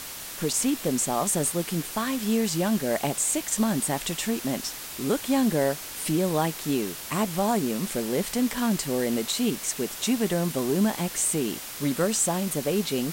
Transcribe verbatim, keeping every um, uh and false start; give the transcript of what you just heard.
perceive themselves as looking five years younger at six months after treatment. Look younger, feel like you. Add volume for lift and contour in the cheeks with Juvederm Voluma X C. Reverse signs of aging